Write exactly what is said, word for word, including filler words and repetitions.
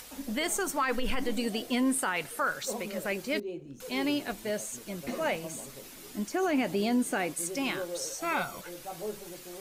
This is why we had to do the inside first, because I didn't put any of this in place until I had the inside stamped. So